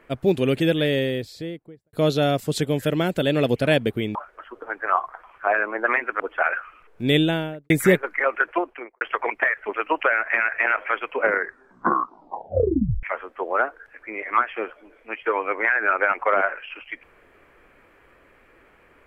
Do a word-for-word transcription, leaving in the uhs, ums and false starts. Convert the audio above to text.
Appunto, volevo chiederle se questa cosa fosse confermata, lei non la voterebbe quindi? Assolutamente no, è un emendamento per bocciare. Nella... Perché oltretutto in questo contesto, oltretutto è, è, è una infrastruttura, è infrastruttura, quindi al massimo noi ci dobbiamo vergognare di non aver ancora sostituito